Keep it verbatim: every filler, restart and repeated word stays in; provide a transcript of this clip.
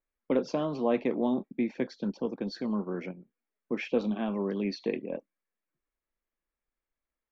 But it sounds like it won't be fixed until the consumer version, which doesn't have a release date yet.